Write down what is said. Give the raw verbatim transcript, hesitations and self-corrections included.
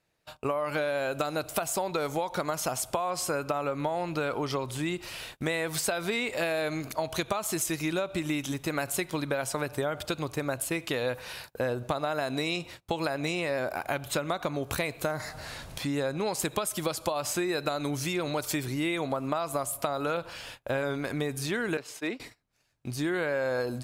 Alors, euh, dans notre façon de voir comment ça se passe dans le monde aujourd'hui. Mais vous savez, euh, on prépare ces séries-là, puis les, les thématiques pour Libération vingt et un, puis toutes nos thématiques euh, euh, pendant l'année, pour l'année, euh, habituellement comme au printemps. Puis euh, nous, on ne sait pas ce qui va se passer dans nos vies au mois de février, au mois de mars, dans ce temps-là. Euh, mais Dieu le sait. Dieu, euh,